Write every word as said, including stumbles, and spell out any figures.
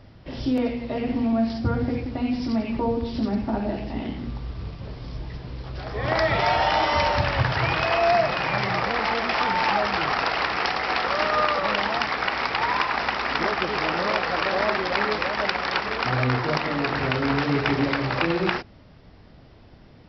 Here, everything was perfect thanks to my coach, to my father and